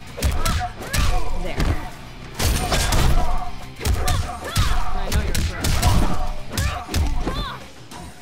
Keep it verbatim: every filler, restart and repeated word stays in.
There. I know you're a threat.